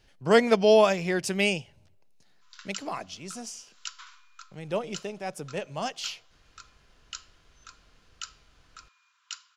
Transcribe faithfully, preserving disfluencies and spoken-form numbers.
Bring the boy here to me. I mean, come on, Jesus. I mean, don't you think that's a bit much?